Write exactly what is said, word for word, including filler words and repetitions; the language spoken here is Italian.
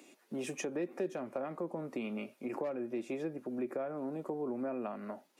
Gli succedette Gianfranco Contini, il quale decise di pubblicare un unico volume all'anno.